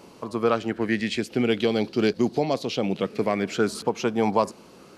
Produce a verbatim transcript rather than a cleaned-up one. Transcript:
bardzo wyraźnie powiedzieć, jest tym regionem, który był po macoszemu traktowany przez poprzednią władzę.